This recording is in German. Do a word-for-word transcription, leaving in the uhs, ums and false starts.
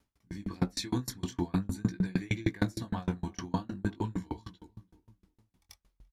Vibrationsmotoren sind in der Regel ganz normale Motoren mit Unwucht.